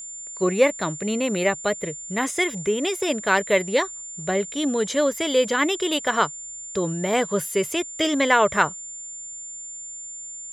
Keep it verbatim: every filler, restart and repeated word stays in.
Courier company ने मेरा पत्र न सिर्फ देने से इनकार कर दिया बल्कि मुझे उसे ले जाने के लिए कहा तो मैं गुस्से से तिलमिला उठा।